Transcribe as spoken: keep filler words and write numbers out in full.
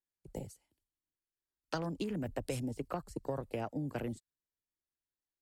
Talon ilmettä pehmesi kaksi korkeaa Unkarin